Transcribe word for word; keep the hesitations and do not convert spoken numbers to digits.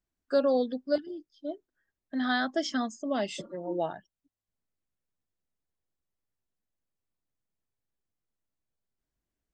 Çocukları oldukları için hani hayata şanslı başlıyorlar.